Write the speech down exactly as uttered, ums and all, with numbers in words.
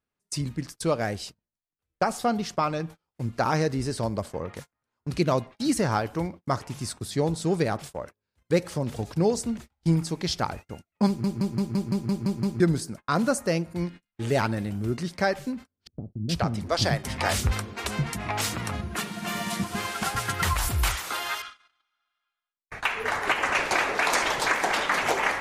Zielbild zu erreichen. Das fand ich spannend und daher diese Sonderfolge. Und genau diese Haltung macht die Diskussion so wertvoll. Weg von Prognosen hin zur Gestaltung. Wir müssen anders denken, lernen in Möglichkeiten statt in Wahrscheinlichkeiten.